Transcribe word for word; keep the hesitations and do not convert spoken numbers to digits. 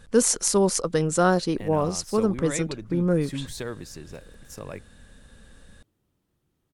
This source of anxiety and, was, uh, for so the we present, removed. Two services. So like